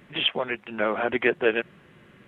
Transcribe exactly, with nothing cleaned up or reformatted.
Just wanted to know how to get that in.